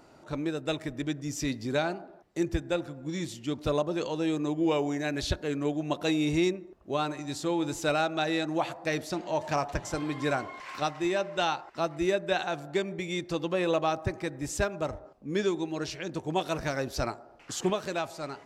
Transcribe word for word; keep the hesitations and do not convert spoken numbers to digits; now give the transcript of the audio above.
kamida dalka dibadiisa jiraan inta dalka gudihiisa joogta labadii oday oo noogu waaweynaan shaqay noogu maqan yihiin waana idin soo wada salaamayeen wax qaybsan oo kala tagsan ma jiraan qadiyada qadiyada afgambigii toddoba iyo labaatanka December midowga murashaxiinta kuma qalka qaybsana iskuma khilaafsana